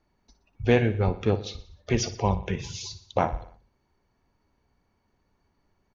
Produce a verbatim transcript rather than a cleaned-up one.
Very well built, piece upon piece, but